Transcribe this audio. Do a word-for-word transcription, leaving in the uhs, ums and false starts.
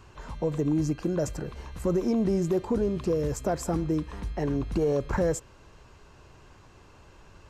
of the music industry. For the indies, they couldn't uh, start something and uh, press